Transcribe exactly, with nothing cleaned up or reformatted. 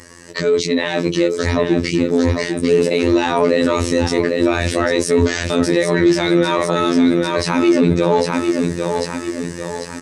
Coach and advocate for helping people live a loud and authentic life. Alright, so um, today we're going to be talking about um, a topic we don't, topic we don't, topic we don't.